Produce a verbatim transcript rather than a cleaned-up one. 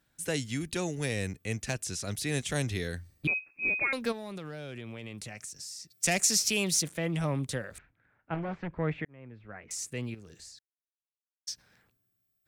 that you don't win in Texas. I'm seeing a trend here. You don't go on the road and win in Texas. Texas teams defend home turf. Unless, of course, your name is Rice. Then you lose.